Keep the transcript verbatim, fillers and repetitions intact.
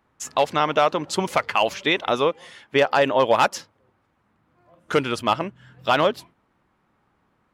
Aufnahmedatum zum Verkauf steht. Also wer einen Euro hat, könnte das machen. Reinhold?